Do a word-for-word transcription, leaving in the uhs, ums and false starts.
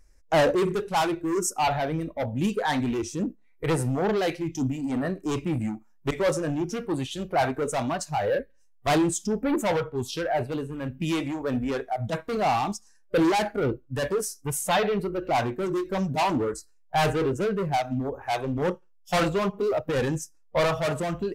Uh, if the clavicles are having an oblique angulation, it is more likely to be in an A P view, because in a neutral position, clavicles are much higher, while in stooping forward posture as well as in a P A view, when we are abducting our arms, the lateral, that is the side ends of the clavicle, they come downwards. As a result, they have more have a more horizontal appearance or a horizontal